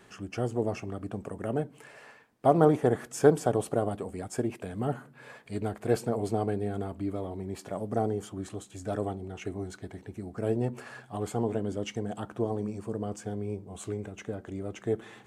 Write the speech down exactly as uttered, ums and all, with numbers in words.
Čas vo vašom nabitom programe. Pán Melicher, chcem sa rozprávať o viacerých témach. Jednak trestné oznámenia na bývalého ministra obrany v súvislosti s darovaním našej vojenskej techniky Ukrajine, ale samozrejme začneme aktuálnymi informáciami o slintačke a krývačke